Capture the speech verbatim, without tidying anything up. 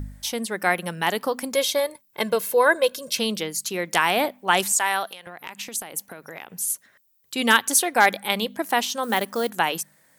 regarding a medical condition and before making changes to your diet, lifestyle, and or exercise programs. Do not disregard any professional medical advice